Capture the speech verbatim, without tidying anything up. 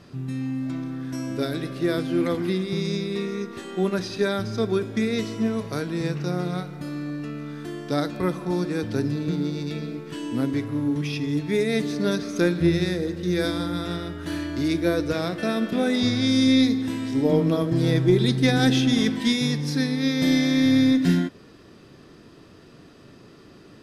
Вдалек от журавли, унося с собой песню о лето. Так проходят они на бегущие вечно столетия. И года там твои, словно в небе летящие птицы.